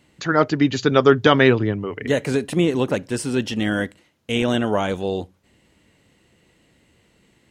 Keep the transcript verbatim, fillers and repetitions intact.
turn out to be just another dumb Alien movie. Yeah, because to me it looked like this is a generic Alien Arrival